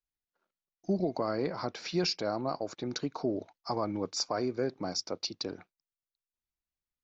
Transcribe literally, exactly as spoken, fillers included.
Uruguay hat vier Sterne auf dem Trikot, aber nur zwei Weltmeistertitel.